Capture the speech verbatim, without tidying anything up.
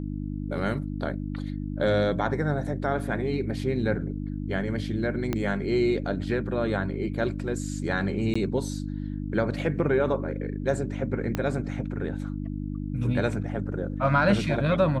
تمام طيب. آه بعد كده محتاج تعرف يعني ايه ماشين ليرنينج. يعني ايه ماشين ليرنينج؟ يعني ايه الجبرا؟ يعني ايه كالكلس؟ يعني ايه؟ بص، لو بتحب الرياضه لازم تحب، انت لازم تحب الرياضه. انت جميل. لازم تحب الرياضه. اه لازم معلش، تعرف الرياضة